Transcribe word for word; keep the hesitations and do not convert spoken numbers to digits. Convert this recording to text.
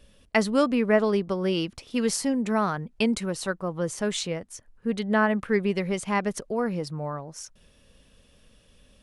As will be readily believed, he was soon drawn into a circle of associates who did not improve either his habits or his morals.